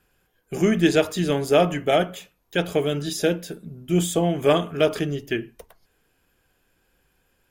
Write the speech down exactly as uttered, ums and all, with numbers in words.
Rue des Artisans A du Bac, quatre-vingt-dix-sept, deux cent vingt La Trinité